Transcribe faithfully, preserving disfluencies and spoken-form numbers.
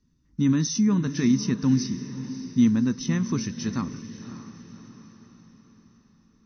你们需用的这一切东西，你们的天父是知道的。